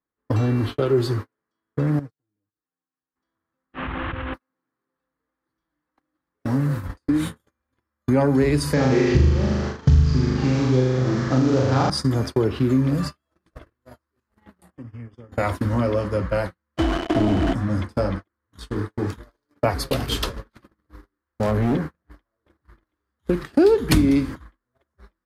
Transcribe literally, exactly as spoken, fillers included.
behind the shutters. Are very nice. One, two. We are raised foundation. So you can get under the house, and that's where heating is. And here's our bathroom. Oh, I love that back in the tub. It's really cool. Backsplash. While here, there could be